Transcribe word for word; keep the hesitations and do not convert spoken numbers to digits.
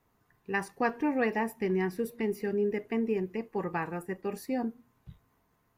Las cuatro ruedas tenían suspensión independiente por barras de torsión.